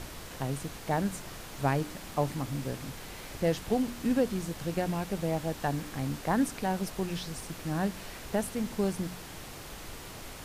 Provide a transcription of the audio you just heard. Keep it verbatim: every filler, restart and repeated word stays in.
dreißig ganz weit aufmachen würden. Der Sprung über diese Triggermarke wäre dann ein ganz klares bullisches Signal, das den Kursen